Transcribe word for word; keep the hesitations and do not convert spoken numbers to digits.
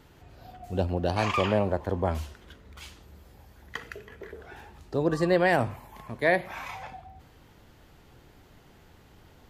Mudah-mudahan comel nggak terbang. Tunggu di sini Mel, oke?